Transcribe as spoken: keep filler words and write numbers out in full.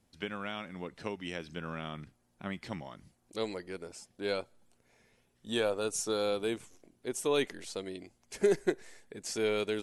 has been around and what Kobe has been around. I mean, come on. Oh my goodness. Yeah. Yeah, that's uh, they've it's the Lakers. I mean, it's uh, there's